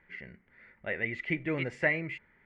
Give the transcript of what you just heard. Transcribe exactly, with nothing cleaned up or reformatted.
Like, they just keep doing the same shit.